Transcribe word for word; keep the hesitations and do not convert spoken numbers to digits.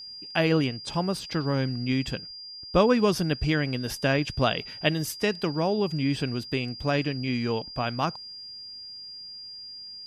alien Thomas Jerome Newton. Bowie wasn't appearing in the stage play, and instead the role of Newton was being played in New York by Michael